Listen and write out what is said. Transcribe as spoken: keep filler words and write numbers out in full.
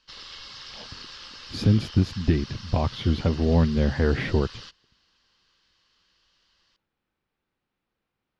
Since this date, boxers have worn their hair short.